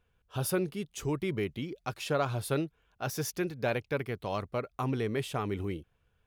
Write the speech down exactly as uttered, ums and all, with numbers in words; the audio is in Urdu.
حسن کی چھوٹی بیٹی اکشرا حسن اسسٹنٹ ڈائریکٹر کے طور پر عملے میں شامل ہوئیں۔